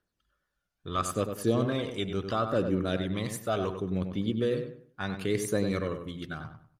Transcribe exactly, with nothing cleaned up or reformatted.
La stazione è dotata di una rimessa locomotive, anch'essa in rovina.